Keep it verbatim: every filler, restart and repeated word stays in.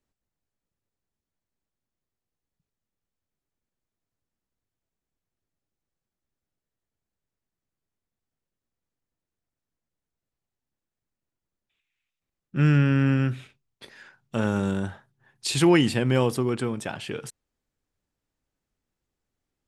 嗯呃，其实我以前没有做过这种假设。